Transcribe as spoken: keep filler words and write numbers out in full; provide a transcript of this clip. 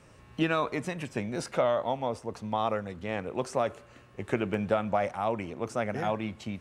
You know, it's interesting. This car almost looks modern again. It looks like it could have been done by Audi. It looks like an yeah. Audi T